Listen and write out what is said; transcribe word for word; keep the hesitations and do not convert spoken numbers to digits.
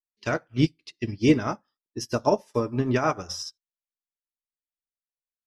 Spieltag liegt im Jänner des darauffolgenden Jahres.